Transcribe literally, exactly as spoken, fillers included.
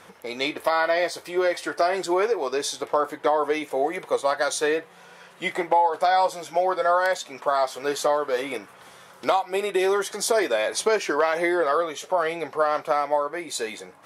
You need to finance a few extra things with it. Well, this is the perfect R V for you, because like I said, you can borrow thousands more than our asking price on this R V, and not many dealers can say that, especially right here in the early spring and prime time R V season.